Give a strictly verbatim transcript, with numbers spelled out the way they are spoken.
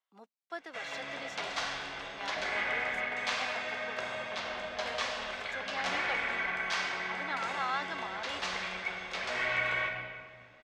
മുപ്പത് വർഷത്തിന് ശേഷം ഞാൻ തിരിച്ചറിയാനേ കഴിഞ്ഞില്ല. അതിനാളാകെ മാറിയിരിക്കുന്നു.